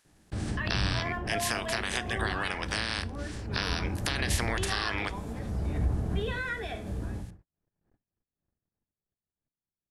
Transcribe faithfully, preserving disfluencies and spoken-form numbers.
And so kind of hit the ground running with that. Um, finding some more time with